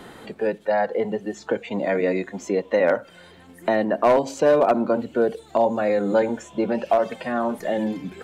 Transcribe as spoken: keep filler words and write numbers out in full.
To put that in the description area, you can see it there. And also I'm going to put all my links, DeviantArt account and